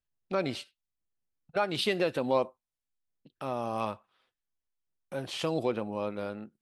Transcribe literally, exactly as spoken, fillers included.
那你那你现在怎么啊？嗯，生活怎么能